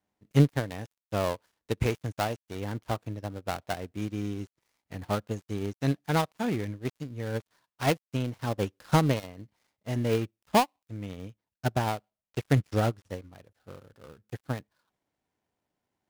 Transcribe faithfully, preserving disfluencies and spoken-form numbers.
internist, so the patients I see, I'm talking to them about diabetes and heart disease. And, and I'll tell you, in recent years, I've seen how they come in and they talk to me about different drugs they might have heard or different